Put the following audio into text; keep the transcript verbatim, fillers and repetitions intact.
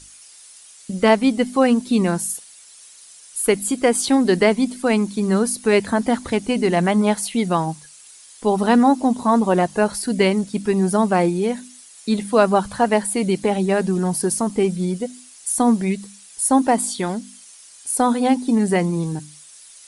David Fuenquinos. Cette citation de David Fuenquinos peut être interprétée de la manière suivante. Pour vraiment comprendre la peur soudaine qui peut nous envahir, il faut avoir traversé des périodes où l'on se sentait vide, sans but, sans passion, sans rien qui nous anime.